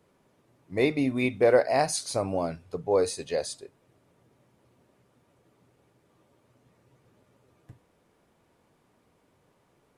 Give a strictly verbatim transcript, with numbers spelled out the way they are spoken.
"Maybe we'd better ask someone," the boy suggested.